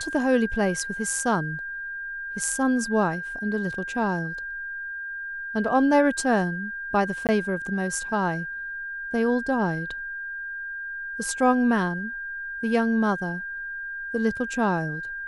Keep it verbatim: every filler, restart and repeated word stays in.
to the holy place with his son, his son's wife, and a little child. And on their return, by the favour of the Most High, they all died. The strong man, the young mother, the little child,